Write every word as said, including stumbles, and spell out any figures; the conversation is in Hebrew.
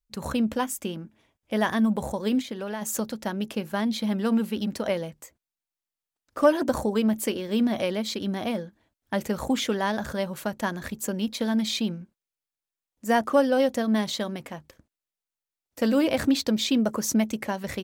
תוחים פלסטיים, אלא אנו בוחרים שלא לעשות אותם מכיוון שהם לא מביאים תועלת. כל הבחורים הצעירים האלה שעימאל, אל תלכו שולל אחרי הופעתן החיצונית של אנשים. זה הכל לא יותר מאשר מקאפ. תלוי איך משתמשים בקוסמטיקה וכי